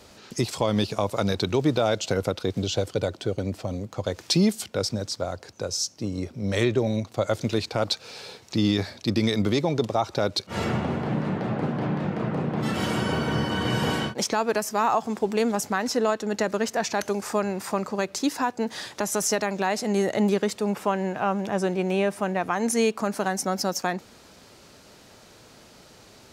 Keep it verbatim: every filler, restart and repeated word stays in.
Ich freue mich auf Annette Dovideit, stellvertretende Chefredakteurin von Korrektiv, das Netzwerk, das die Meldung veröffentlicht hat, die die Dinge in Bewegung gebracht hat. Ich glaube, das war auch ein Problem, was manche Leute mit der Berichterstattung von, von Korrektiv hatten, dass das ja dann gleich in die, in die Richtung von, ähm, also in die Nähe von der Wannsee-Konferenz neunzehnhundertzweiundfünfzig